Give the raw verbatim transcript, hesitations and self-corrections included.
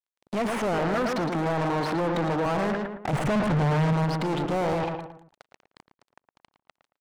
Yes, sir, most of the animals lived in the water. A sensible animals do today.